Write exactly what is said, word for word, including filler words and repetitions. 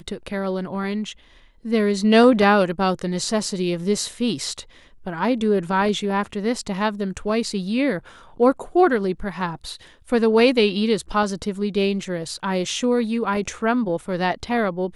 took Carolyn Orange. "There is no doubt about the necessity of this feast, but I do advise you after this to have them twice a year, or quarterly perhaps, for the way they eat is positively dangerous. I assure you I tremble for that terrible